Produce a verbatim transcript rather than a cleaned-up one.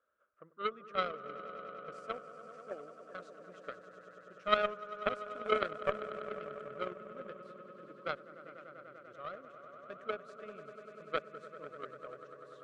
From early childhood, the self-control has to be strengthened. The child has to learn from the beginning to know the limits to the gratification of desires and to abstain from reckless overindulgence.